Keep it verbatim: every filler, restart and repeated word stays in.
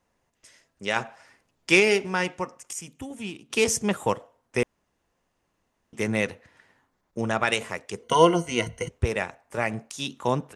¿Ya? ¿Qué más import- si tú vi- ¿qué es mejor? Te- Tener una pareja que todos los días te espera tranqui con